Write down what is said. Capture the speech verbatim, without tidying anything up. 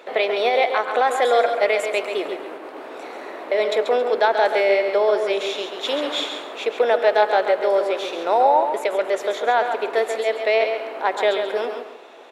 premiere a claselor respective, începând cu data de douăzeci și cinci și până pe data de douăzeci și nouă, se vor desfășura activitățile pe acel câmp